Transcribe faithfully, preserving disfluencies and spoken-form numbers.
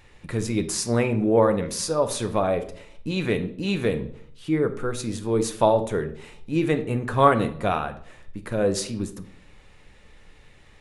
because he had slain war and himself survived. Even, even, here Percy's voice faltered, even incarnate God, because he was the